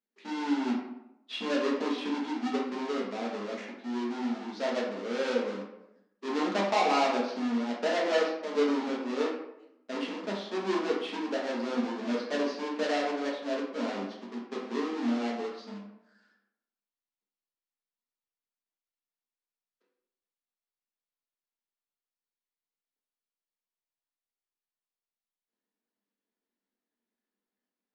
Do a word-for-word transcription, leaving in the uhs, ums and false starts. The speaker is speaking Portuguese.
que tinha a ver com o estilo de vida que ele levava. Eu acho que ele usava droga. Ele nunca falava assim, até na verdade quando ele morreu, a gente nunca soube o motivo da razão dele, mas parecia que era algo relacionado com ela, tipo, ele ficou dominado assim.